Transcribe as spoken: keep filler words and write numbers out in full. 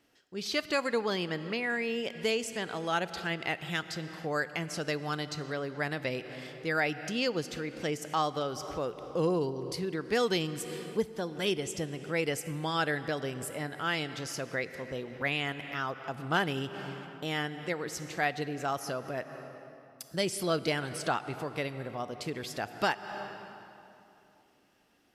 We shift over to William and Mary. They spent a lot of time at Hampton Court, and so they wanted to really renovate. Their idea was to replace all those, quote, old Tudor buildings with the latest and the greatest modern buildings, and I am just so grateful they ran out of money, and there were some tragedies also, but they slowed down and stopped before getting rid of all the Tudor stuff. But